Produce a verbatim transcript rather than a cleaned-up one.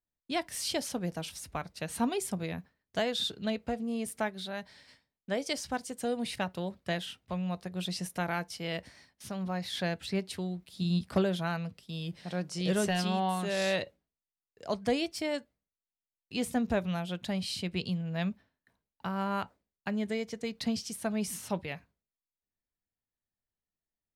Jak się sobie dasz wsparcie? Samej sobie. Dajesz, najpewniej jest tak, że dajecie wsparcie całemu światu też, pomimo tego, że się staracie. Są wasze przyjaciółki, koleżanki, rodzice, rodzice. Mąż. Oddajecie, jestem pewna, że część siebie innym, a, a nie dajecie tej części samej sobie.